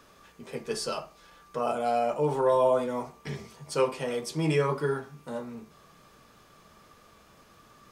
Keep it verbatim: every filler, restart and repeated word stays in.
you pick this up. But uh, overall, you know, it's okay. It's mediocre. Um,